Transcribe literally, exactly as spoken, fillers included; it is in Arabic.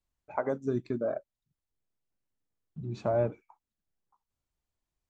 حاجات زي كده يعني. مش عارف.